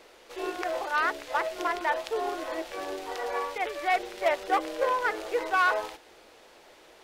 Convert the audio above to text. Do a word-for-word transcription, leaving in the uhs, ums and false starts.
Sie gefragt, was man da tun müsse, denn selbst der Doktor hat gesagt,